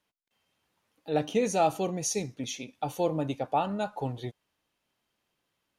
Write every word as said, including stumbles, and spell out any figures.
La chiesa ha forme semplici, a forma di capanna con rivolto.